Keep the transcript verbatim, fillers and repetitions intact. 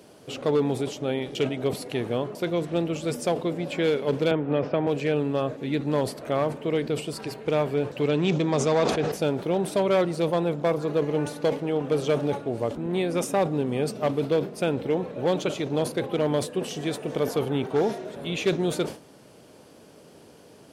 Szkoły Muzycznej Szeligowskiego. Z tego względu, że to jest całkowicie odrębna, samodzielna jednostka, w której te wszystkie sprawy, które niby ma załatwiać centrum, są realizowane w bardzo dobrym stopniu, bez żadnych uwag. Niezasadnym jest, aby do centrum włączać jednostkę, która ma stu trzydziestu pracowników i siedmiuset